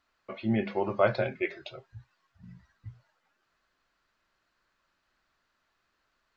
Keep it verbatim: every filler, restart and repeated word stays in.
Therapiemethode weiterentwickelte.